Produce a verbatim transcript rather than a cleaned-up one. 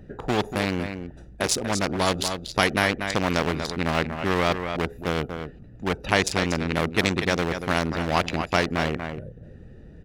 cool thing as someone that loves Fight Night, someone that was, you know, I grew up with the with Tyson and, you know, getting together with friends and watching Fight Night.